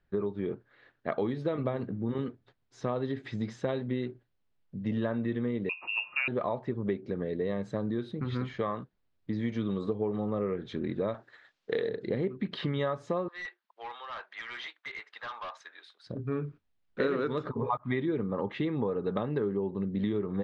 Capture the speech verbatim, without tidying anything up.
oluyor. Ya, o yüzden ben bunun sadece fiziksel bir dillendirmeyle, bir altyapı beklemeyle, yani sen diyorsun Hı ki işte hı. şu an biz vücudumuzda hormonlar aracılığıyla e, ya hep bir kimyasal ve hormonal, biyolojik bir etkiden bahsediyorsun Hı sen. hı. Evet, buna Evet. kabul hak veriyorum ben. Okeyim bu arada. Ben de öyle olduğunu biliyorum